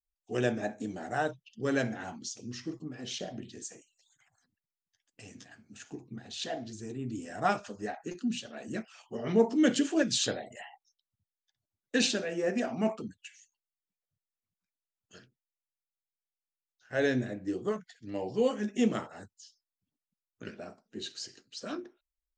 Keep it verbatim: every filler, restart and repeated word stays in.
ولا مع الامارات ولا مع مصر، مشكلكم مع الشعب الجزائري. اي نعم، مشكلكم مع الشعب الجزائري اللي رافض يعطيكم شرعيه، وعمركم ما تشوفوا هذه الشرعيه. الشرعيه هذه عمركم ما تشوفوا. خلينا نعديو درك الموضوع الامارات. فوالا بيسك سي كوم سا.